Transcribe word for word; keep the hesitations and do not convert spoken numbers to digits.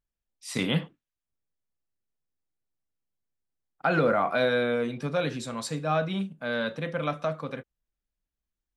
Sì. Allora, eh, in totale ci sono sei dadi, eh, tre per l'attacco, tre...